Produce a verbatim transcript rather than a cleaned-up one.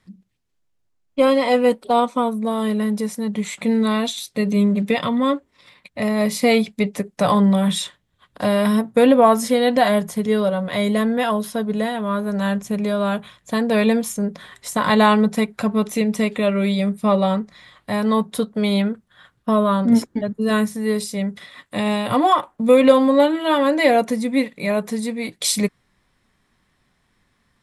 Yani evet, daha fazla eğlencesine düşkünler dediğin gibi ama e, şey bir tık da onlar e, böyle bazı şeyleri de erteliyorlar ama eğlenme olsa bile bazen erteliyorlar. Sen de öyle misin? İşte alarmı tek kapatayım, tekrar uyuyayım falan. E, not tutmayayım falan, Hı hı. işte düzensiz yaşayayım. E, ama böyle olmalarına rağmen de yaratıcı bir yaratıcı bir kişilik.